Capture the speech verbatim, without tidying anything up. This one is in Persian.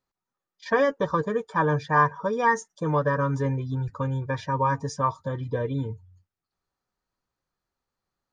شاید به خاطر کلانشهرهایی است که ما در آن زندگی می‌کنیم و شباهت ساختاری داریم.